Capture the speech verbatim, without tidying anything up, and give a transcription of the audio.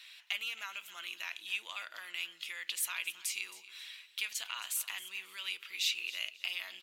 Any amount of money that you are earning, you're deciding to give to us, and we really appreciate it. And